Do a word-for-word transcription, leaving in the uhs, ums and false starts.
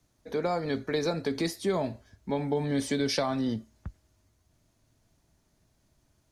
Vous faites là une plaisante question, mon bon monsieur de Charny.